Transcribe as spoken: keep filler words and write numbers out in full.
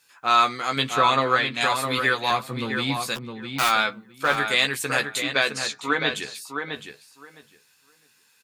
Um, I'm in Toronto um, right in now, Toronto so we right hear a lot from the Leafs. And the Leafs. Uh, Frederick uh, Anderson Frederick had two Anderson bad scrimmages. scrimmages.